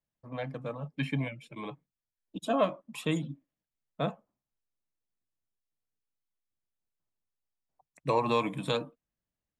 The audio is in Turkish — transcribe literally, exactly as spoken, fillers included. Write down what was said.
Ne kadar düşünmüyormuşum bunu. Hiç ama şey ha? Doğru doğru güzel.